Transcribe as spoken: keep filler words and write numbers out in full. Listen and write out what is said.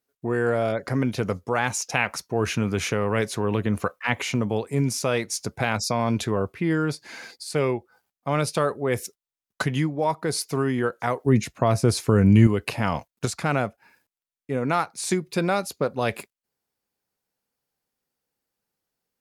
We're uh, coming to the brass tacks portion of the show, right? So we're looking for actionable insights to pass on to our peers. So I want to start with, could you walk us through your outreach process for a new account? Just kind of, you know, not soup to nuts, but like